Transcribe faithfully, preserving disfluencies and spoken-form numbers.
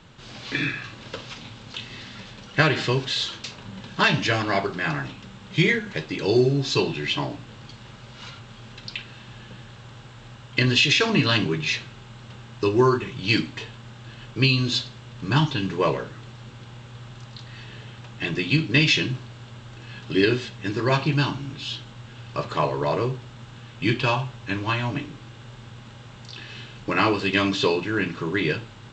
Howdy folks, I'm John Robert Maloney, here at the Old Soldiers Home. In the Shoshone language, the word Ute means mountain dweller, and the Ute Nation live in the Rocky Mountains of Colorado, Utah, and Wyoming. When I was a young soldier in Korea,